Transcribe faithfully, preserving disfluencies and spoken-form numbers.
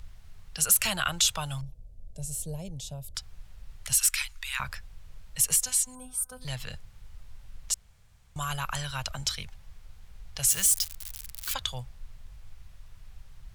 Das ist keine Anspannung. Das ist Leidenschaft. Das ist kein Berg. Es ist das nächste Level. Das ist normaler Allradantrieb. Das ist Quattro.